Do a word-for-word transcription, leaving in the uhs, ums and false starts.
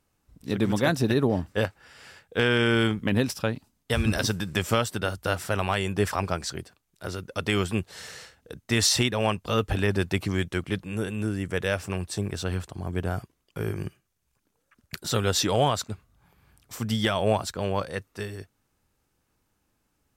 Ja, det må gerne til et ord. Ja. Øh, Men helst tre. Jamen, altså, det, det første, der, der falder mig ind, det er fremgangsrigt. Altså, og det er jo sådan, det er set over en bred palette, det kan vi dykke lidt ned, ned i, hvad det er for nogle ting, jeg så hæfter mig ved der. Øh, så vil jeg sige overraskende. Fordi jeg er overrasket over, at, øh,